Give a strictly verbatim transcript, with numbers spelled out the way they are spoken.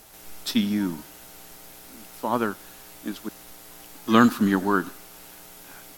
to you. Father, as we learn from your word,